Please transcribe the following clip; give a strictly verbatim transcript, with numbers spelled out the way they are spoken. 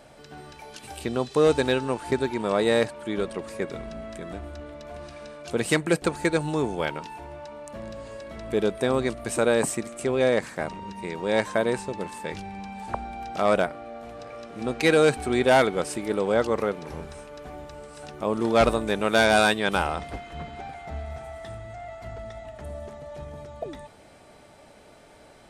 que no puedo tener un objeto que me vaya a destruir otro objeto, ¿entienden? Por ejemplo, este objeto es muy bueno, pero tengo que empezar a decir qué voy a dejar. Ok, voy a dejar eso, perfecto. Ahora, no quiero destruir algo, así que lo voy a correr, ¿no? A un lugar donde no le haga daño a nada.